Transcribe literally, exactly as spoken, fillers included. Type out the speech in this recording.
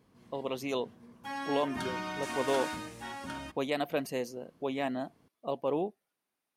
el Brasil, Colòmbia, l'Equador, Guaiana Francesa, Guaiana, el Perú.